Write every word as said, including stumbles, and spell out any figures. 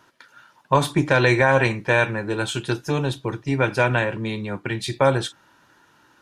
Ospita le gare interne dell'Associazione Sportiva Giana Erminio, principale squadra